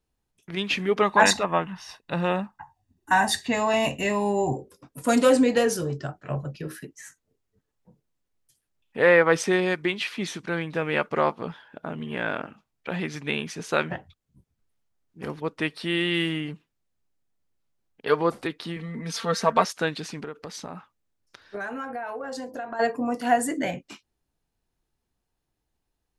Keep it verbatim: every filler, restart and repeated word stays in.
vinte mil para quarenta Acho, vagas. Aham. acho que eu, eu. Foi em dois mil e dezoito a prova que eu fiz. É, vai ser bem difícil pra mim também a prova, a minha pra residência, sabe? Eu vou ter que eu vou ter que me esforçar bastante assim pra passar. Lá no H U a gente trabalha com muito residente.